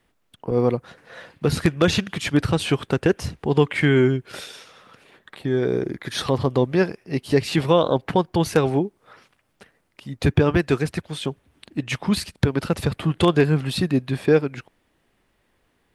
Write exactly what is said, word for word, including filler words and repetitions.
Ouais, voilà. Bah, ce serait une machine que tu mettras sur ta tête pendant que, que, que tu seras en train de dormir et qui activera un point de ton cerveau qui te permet de rester conscient. Et du coup, ce qui te permettra de faire tout le temps des rêves lucides et de faire du coup.